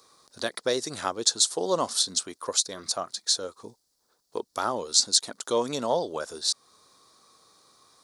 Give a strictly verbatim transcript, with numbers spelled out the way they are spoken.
The deck bathing habit has fallen off since we crossed the Antarctic Circle, but Bowers has kept going in all weathers.